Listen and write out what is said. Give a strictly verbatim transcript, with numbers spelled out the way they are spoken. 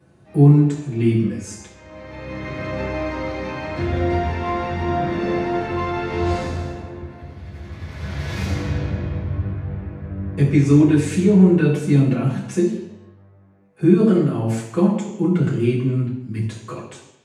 und Leben ist. Episode vierhundertvierundachtzig: Hören auf Gott und reden mit Gott.